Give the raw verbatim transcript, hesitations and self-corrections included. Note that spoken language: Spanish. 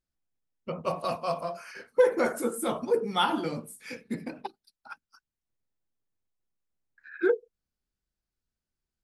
Bueno, esos son muy malos.